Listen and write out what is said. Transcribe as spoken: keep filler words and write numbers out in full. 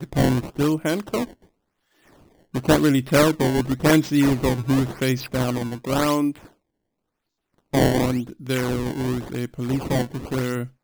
Depends. Still handcuffed? You can't really tell, but what you can see is that he was face down on the ground, and there was a police officer